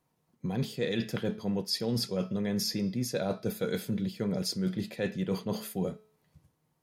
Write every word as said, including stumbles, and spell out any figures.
Manche ältere Promotionsordnungen sehen diese Art der Veröffentlichung als Möglichkeit jedoch noch vor.